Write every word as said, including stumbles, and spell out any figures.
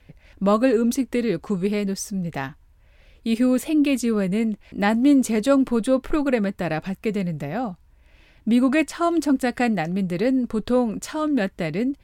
먹을 음식들을 구비해 놓습니다. 이후 생계 지원은 난민 재정 보조 프로그램에 따라 받게 되는데요. 미국에 처음 정착한 난민들은 보통 처음 몇 달은